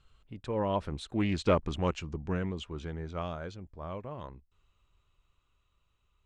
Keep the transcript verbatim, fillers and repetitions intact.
He tore off and squeezed up as much of the brim as was in his eyes and plowed on.